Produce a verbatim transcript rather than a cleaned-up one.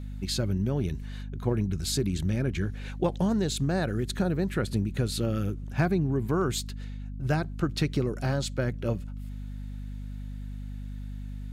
seven million, according to the city's manager. Well, on this matter, it's kind of interesting because uh, having reversed that particular aspect of